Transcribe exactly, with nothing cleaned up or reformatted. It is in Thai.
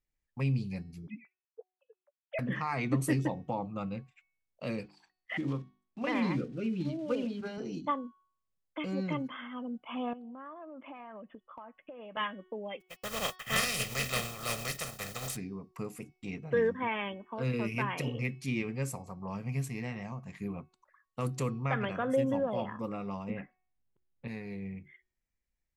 ไม่มีเงินอยู่กันพ่ายต้องซื้อของปลอมตอนนั้นเออคือแบบแหมไม่มีแบบไม่มีนี่ไม่มีเลยกันกัเออนกันพามันแพงมากมันแพงกว่าชุดคอสเพลย์บางตัวอีกก็บอกให้ไม่เราเราไม่จำเป็นต้องซื้อแบบ perfect grade อะไรซื้อแพงเพราะเออเขาเฮดใส่จงเฮดจีมันก็สองสามร้อยไม่ก็ซื้อได้แล้วแต่คือแบบเราจนมากขนาดแต่มันก็ต้องซื้อของเรื่อปลอมยๆอ่ะตัวละร้อยอ่ะเออ